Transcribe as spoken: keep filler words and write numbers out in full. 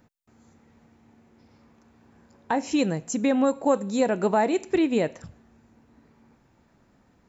афина тебе мой кот гера говорит привет